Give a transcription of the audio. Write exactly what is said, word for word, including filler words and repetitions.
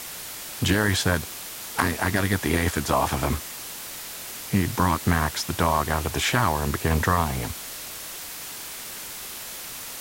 Jerry said, I, I gotta get the aphids off of him. He brought Max the dog out of the shower and began drying him.